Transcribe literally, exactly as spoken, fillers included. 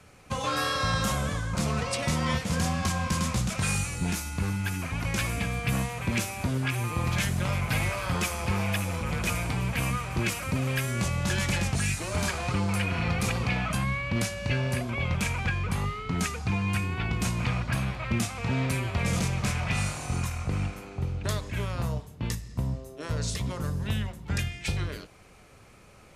That girl, yeah, she got a real